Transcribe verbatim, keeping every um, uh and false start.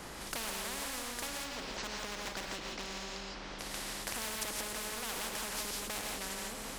ก่อนหน้านั้นก็ยังเห็นทำตัวปกติดีใครจะไปรู้ล่ะว่าเขาคิดแบบนั้น